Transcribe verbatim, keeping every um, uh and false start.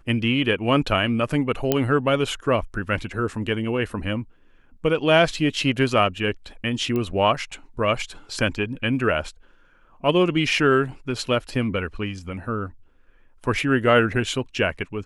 Indeed, at one time, nothing but holding her by the scruff prevented her from getting away from him, but at last he achieved his object, and she was washed, brushed, scented, and dressed, although to be sure this left him better pleased than her, for she regarded her silk jacket with